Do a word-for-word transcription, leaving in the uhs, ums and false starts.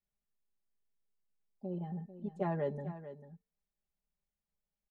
对呀，一家人呢？